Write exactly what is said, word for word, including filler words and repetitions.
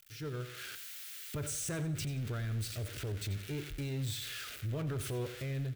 sugar, but seventeen grams of protein. It is wonderful and